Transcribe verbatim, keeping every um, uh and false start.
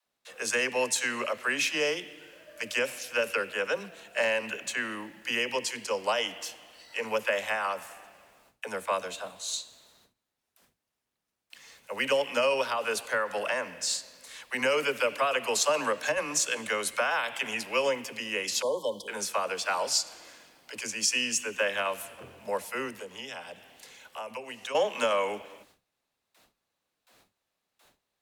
is able to appreciate the gift that they're given and to be able to delight in what they have in their Father's house. Now, we don't know how this parable ends. We know that the prodigal son repents and goes back, and he's willing to be a servant in his father's house because he sees that they have more food than he had. Uh, but we don't know